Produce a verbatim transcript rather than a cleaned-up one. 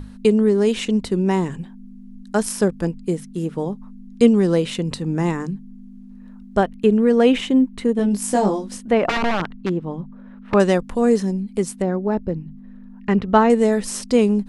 In relation to man, a serpent is evil in relation to man, but in relation to themselves they are not evil, for their poison is their weapon, and by their sting